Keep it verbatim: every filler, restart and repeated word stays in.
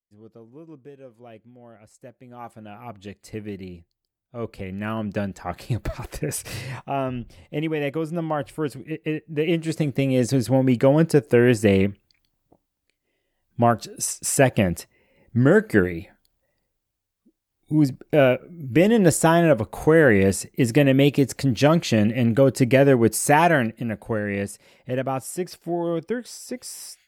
with a little bit of like more a stepping off and an objectivity. Okay, now I'm done talking about this. Um, anyway, that goes into March first. It, it, the interesting thing is, is when we go into Thursday, March second, Mercury, who's uh, been in the sign of Aquarius, is going to make its conjunction and go together with Saturn in Aquarius at about six four six